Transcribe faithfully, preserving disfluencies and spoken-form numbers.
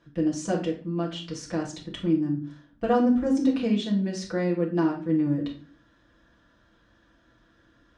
been a subject much discussed between them, but on the present occasion Miss Grey would not renew it.